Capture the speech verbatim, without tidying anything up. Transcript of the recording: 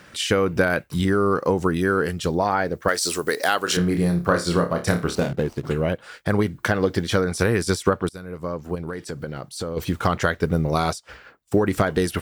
showed that year over year in July, the prices were average and median prices were up by ten percent basically, right? And we kind of looked at each other and said, hey, is this representative of when rates have been up? So if you've contracted in the last forty-five days before